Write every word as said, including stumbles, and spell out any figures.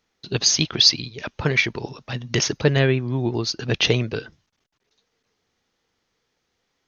of secrecy are punishable by the disciplinary rules of a chamber.